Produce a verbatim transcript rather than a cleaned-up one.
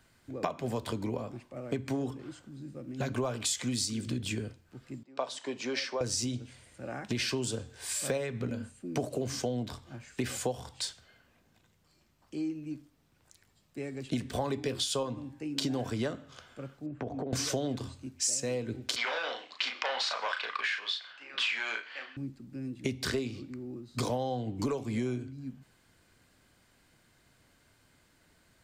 Pas pour votre gloire, mais pour la gloire exclusive de Dieu. Parce que Dieu choisit les choses faibles pour confondre les fortes. Il prend les personnes qui n'ont rien pour confondre celles qui ont, qui pensent avoir quelque chose. Dieu est très grand, glorieux.